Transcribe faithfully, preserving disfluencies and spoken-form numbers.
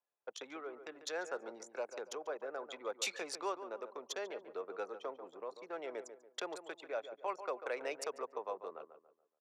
Znaczy Eurointelligence, administracja Joe Bidena udzieliła cichej zgody na dokończenie budowy gazociągu z Rosji do Niemiec, czemu sprzeciwiała się Polska, Ukraina i co blokował Donald Trump.